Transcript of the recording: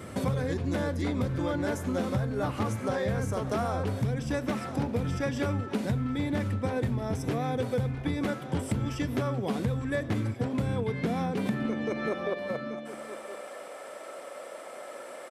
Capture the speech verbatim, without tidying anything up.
فرهتنا ديما تونسنا ملا حصلة يا ستار، برشا ضحك وبرشا جو لمينا كبار مع صغار، بربي ما تقصوش الضو على ولاد الحومة والدار.